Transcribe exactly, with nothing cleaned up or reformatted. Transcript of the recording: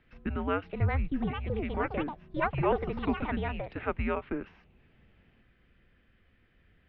In the last few weeks, he became record. He also spoke to me to have the office.